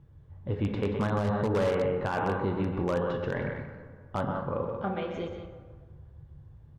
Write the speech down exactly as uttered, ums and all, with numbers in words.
If you take my life away, God will give you blood to drink. Unquote. Amazing.